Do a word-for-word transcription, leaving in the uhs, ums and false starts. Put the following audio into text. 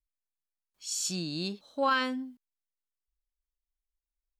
喜欢